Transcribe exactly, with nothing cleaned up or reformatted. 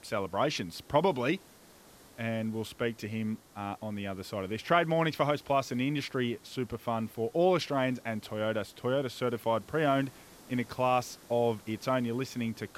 celebrations, probably. And we'll speak to him uh, on the other side of this. Trade Mornings for Host Plus, an industry super fund for all Australians and Toyotas. Toyota certified pre-owned in a class of its own. You're listening to